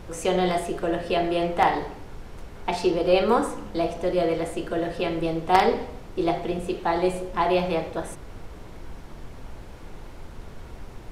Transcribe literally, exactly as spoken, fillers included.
Introducción a la psicología ambiental. Allí veremos la historia de la psicología ambiental y las principales áreas de actuación.